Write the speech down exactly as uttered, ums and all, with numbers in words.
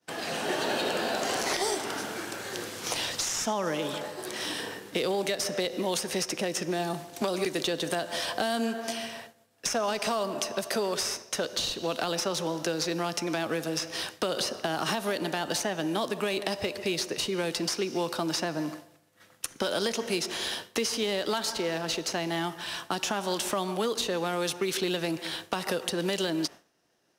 Sorry. It all gets a bit more sophisticated now. Well, you're the judge of that. Um, so I can't, of course, touch what Alice Oswald does in writing about rivers, but uh, I have written about the Severn, not the great epic piece that she wrote in Sleepwalk on the Severn, but a little piece. This year, last year, I should say now, I travelled from Wiltshire, where I was briefly living, back up to the Midlands.